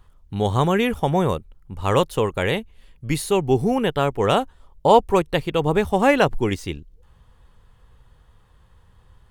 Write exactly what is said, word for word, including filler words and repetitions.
মহামাৰীৰ সময়ত ভাৰত চৰকাৰে বিশ্বৰ বহু নেতাৰ পৰা অপ্ৰত্যাশিতভাৱে সহায় লাভ কৰিছিল।